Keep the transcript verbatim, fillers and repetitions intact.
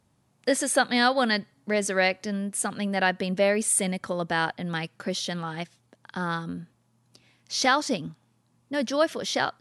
This is something I want to resurrect, and something that I've been very cynical about in my Christian life. Um, shouting. No, joyful shout.